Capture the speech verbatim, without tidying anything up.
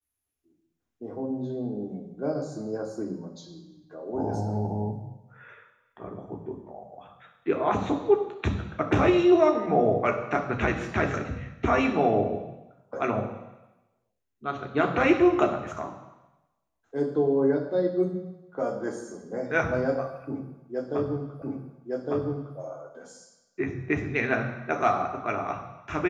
日本人が住みやすい街が多いですかね。ああ、なるほどな。いや、あそこ、た台湾も、あ、たタイ、タイですかね。タイも、あの、なんですか、屋台文化なんですか？えっと、屋台文化ですね。いや、まあ、や、あ、屋台あ文化、うん屋台文化です。ですですね。な、なんか、だから、食べ